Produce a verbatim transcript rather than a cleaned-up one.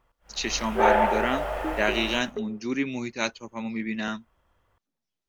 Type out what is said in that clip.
چشام برمیدارم دقیقاً اونجوری محیط اطرافمو میبینم